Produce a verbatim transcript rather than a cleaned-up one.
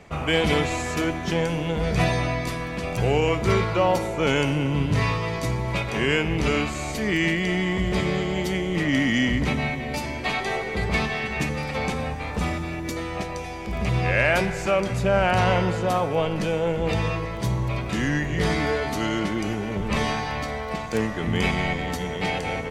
Been a searching for the dolphin in the sea. And sometimes I wonder, do you ever think of me?